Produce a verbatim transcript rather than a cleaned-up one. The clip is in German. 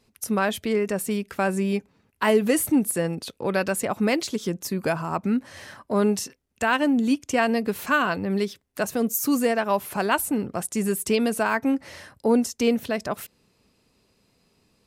Zum Beispiel, dass sie quasi allwissend sind oder dass sie auch menschliche Züge haben. Und darin liegt ja eine Gefahr, nämlich, dass wir uns zu sehr darauf verlassen, was die Systeme sagen und denen vielleicht auch